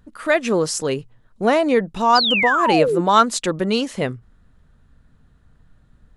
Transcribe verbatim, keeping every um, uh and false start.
Incredulously, Lanyard pawed the body of the monster beneath him.